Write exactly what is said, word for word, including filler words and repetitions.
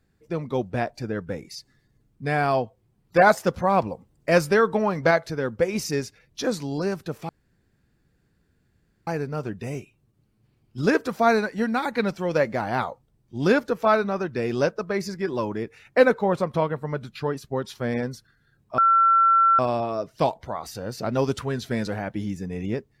them go back to their base. Now, that's the problem. As they're going back to their bases, just live to fight another day. Live to fight. You're not going to throw that guy out. Live to fight another day. Let the bases get loaded. And, of course, I'm talking from a Detroit sports fan's uh, uh, thought process. I know the Twins fans are happy he's an idiot.